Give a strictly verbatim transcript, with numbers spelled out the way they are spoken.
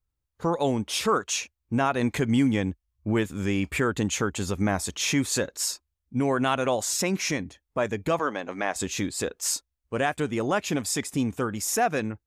her own church, not in communion with the Puritan churches of Massachusetts, nor not at all sanctioned by the government of Massachusetts. But after the election of sixteen thirty-seven,